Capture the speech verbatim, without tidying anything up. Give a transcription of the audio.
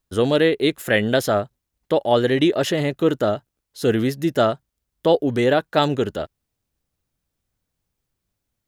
जो मरे एक फ्रेंड आसा, तो ऑलरेडी अशें हें करता, सर्विस दिता, तो उबेराक काम करता.